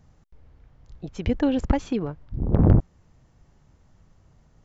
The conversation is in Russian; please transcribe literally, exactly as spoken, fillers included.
И тебе тоже спасибо.